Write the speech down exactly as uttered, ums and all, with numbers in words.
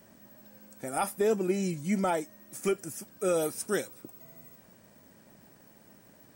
Because I still believe you might flip the uh, script.